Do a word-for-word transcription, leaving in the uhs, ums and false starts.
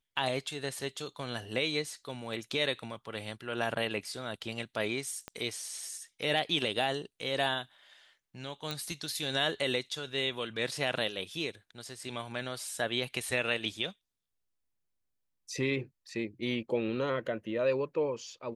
ha hecho y deshecho con las leyes como él quiere, como por ejemplo la reelección aquí en el país es, era ilegal, era no constitucional el hecho de volverse a reelegir. No sé si más o menos sabías que se reeligió. Sí, sí, y con una cantidad de votos